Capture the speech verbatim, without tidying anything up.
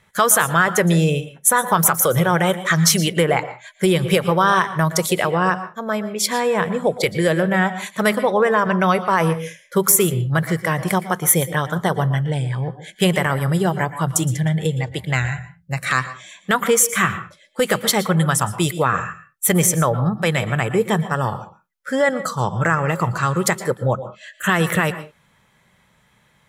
เขาสามารถจะมีสร้างความสับสนให้เราได้ทั้งชีวิตเลยแหละเพียงเพียงเพราะว่าน้องจะคิดเอาว่าทำไมไม่ใช่อ่ะนี่หกเจ็ดเดือนแล้วนะทำไมเขาบอกว่าเวลามันน้อยไปทุกสิ่งมันคือการที่เขาปฏิเสธเราตั้งแต่วันนั้นแล้วเพียงแต่เรายังไม่ยอมรับความจริงเท่านั้นเองนะปิ๊กนะนะคะน้องคริสค่ะคุยกับผู้ชายคนหนึ่งมาสองปีกว่าสนิทสนมไปไหนมาไหนด้วยกันตลอดเพื่อนของเราและของเขารู้จักเกือบหมดใครใคร